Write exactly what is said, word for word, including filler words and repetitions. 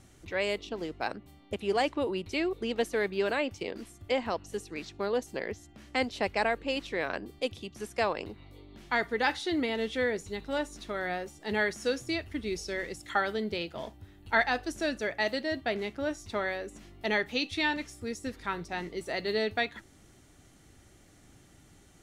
Drea Chalupa. If you like what we do, leave us a review on iTunes. It helps us reach more listeners. And check out our Patreon. It keeps us going. Our production manager is Nicholas Torres, and our associate producer is Carlin Daigle. Our episodes are edited by Nicholas Torres, and our Patreon exclusive content is edited by Carlin.